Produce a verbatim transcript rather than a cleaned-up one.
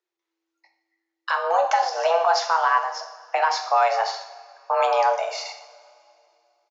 Há muitas línguas faladas pelas coisas, o menino disse.